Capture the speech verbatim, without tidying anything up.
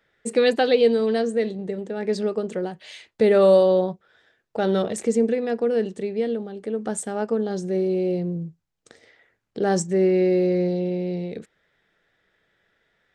Es que me estás leyendo unas del de un tema que suelo controlar, pero cuando es que siempre que me acuerdo del Trivial, lo mal que lo pasaba con las de las de